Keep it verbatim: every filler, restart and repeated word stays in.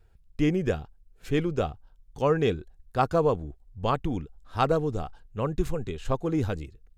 Tenida, Feluda, colonel, কাকাবাবু, বাঁটুল, হাঁদাভোঁদা, নন্টে ফন্টে সকলেই হাজির